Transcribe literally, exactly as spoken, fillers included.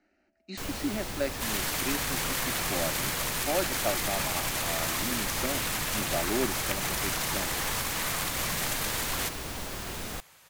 Isso se reflete nos preços de que forma? Isso pode causar uma uma diminuição nos valores pela competição?